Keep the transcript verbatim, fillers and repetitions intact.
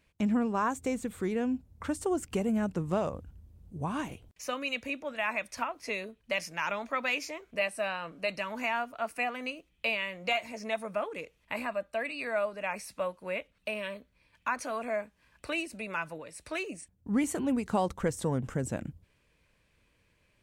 In her last days of freedom, Crystal was getting out the vote. Why? So many people that I have talked to that's not on probation, that's um that don't have a felony, and that has never voted. I have a thirty-year-old that I spoke with, and I told her, please be my voice, please. Recently, we called Crystal in prison.